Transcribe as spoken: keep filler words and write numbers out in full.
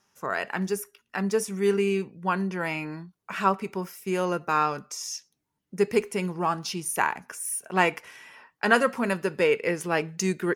for it. I'm just, I'm just really wondering how people feel about depicting raunchy sex. Like, another point of debate is like, do gr-